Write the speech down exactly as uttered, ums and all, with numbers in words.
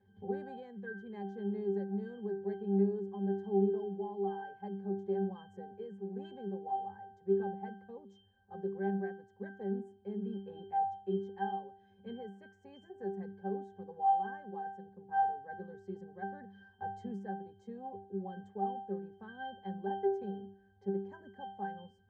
We begin thirteen Action News at noon with breaking news on the Toledo Walleye. Head coach Dan Watson is leaving the Walleye to become head coach of the Grand Rapids Griffins in the A H L. In his six seasons as head coach for the Walleye, Watson compiled a regular season record of two seventy-two, one twelve, thirty-five, and led the team to the Kelly Cup Finals